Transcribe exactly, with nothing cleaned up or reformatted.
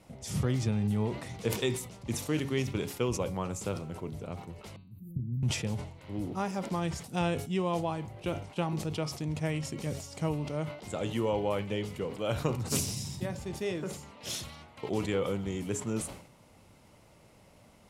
It's freezing in York. If it's it's three degrees, but it feels like minus seven according to Apple. Chill. Ooh. I have my uh, U R Y j- jumper just in case it gets colder. Is that a U R Y name drop there? Yes, it is. For audio only listeners.